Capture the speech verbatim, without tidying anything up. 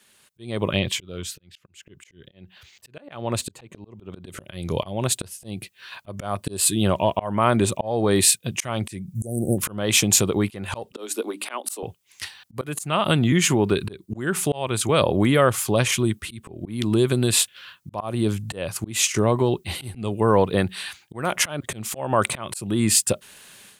being able to answer those things from Scripture. And today I want us to take a little bit of a different angle. I want us to think about this. You know, our, our mind is always trying to gain information so that we can help those that we counsel. But it's not unusual that, that we're flawed as well. We are fleshly people. We live in this body of death. We struggle in the world, and we're not trying to conform our counselees to